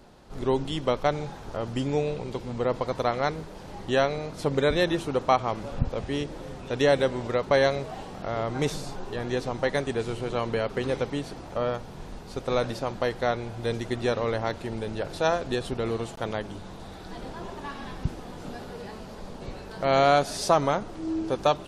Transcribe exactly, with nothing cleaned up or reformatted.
Grogi bahkan uh, bingung untuk beberapa keterangan yang sebenarnya dia sudah paham, tapi tadi ada beberapa yang uh, miss yang dia sampaikan tidak sesuai sama B A P-nya, tapi uh, setelah disampaikan dan dikejar oleh hakim dan jaksa, dia sudah luruskan lagi. Uh, sama, tetap